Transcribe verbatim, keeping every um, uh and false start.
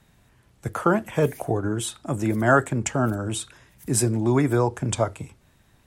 The current headquarters of the American Turners is in Louisville, Kentucky.